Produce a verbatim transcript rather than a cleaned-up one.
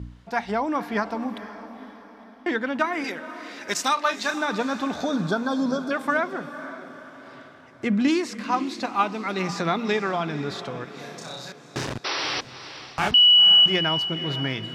You're going to die here. It's not like Jannah, Jannatul Khuld. Jannah, you live there forever. Iblis comes to Adam alayhi salam later on in this story. The announcement was made.